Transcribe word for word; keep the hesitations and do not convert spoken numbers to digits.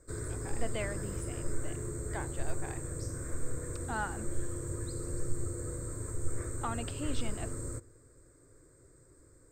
Okay. That they're the same thing. Gotcha, okay. Um, on occasion, a